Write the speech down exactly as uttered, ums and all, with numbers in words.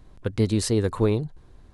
But did you see the Queen?